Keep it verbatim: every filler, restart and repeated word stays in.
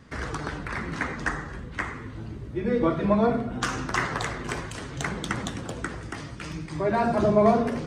विवेक भर्ती मगर, कैलाश थापा मगर।